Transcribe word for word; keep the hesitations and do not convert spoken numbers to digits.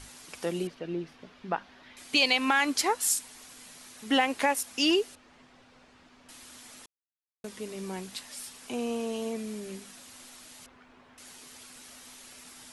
Listo, listo, listo. Va. Tiene manchas blancas y... No tiene manchas. Eh...